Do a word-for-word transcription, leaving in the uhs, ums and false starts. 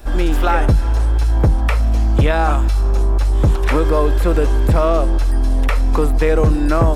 Me fly. Yeah, we'll go to the top, cause they don't know.